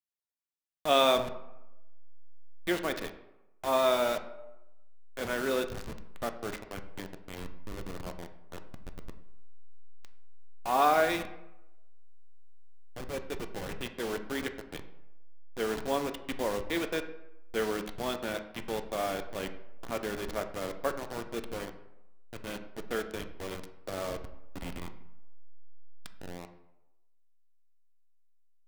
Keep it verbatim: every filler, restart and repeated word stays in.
Um, here's my take. Uh, and I realize this is controversial. I, as I said before, I think there were three different things. There was one which people are okay with it. There was one that people thought, like, how dare they talk about a partner horse this way? And then the third thing was uh, the, uh,